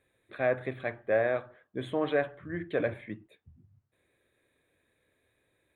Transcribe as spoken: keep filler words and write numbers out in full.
Les prêtres réfractaires ne songèrent plus qu'à la fuite.